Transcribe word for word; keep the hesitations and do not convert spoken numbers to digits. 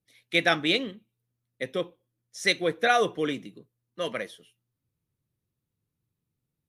que también estos secuestrados políticos, no presos,